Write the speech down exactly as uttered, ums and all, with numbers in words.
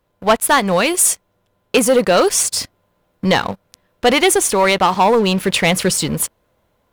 What's that noise? Is it a ghost? No, but it is a story about Halloween for transfer students.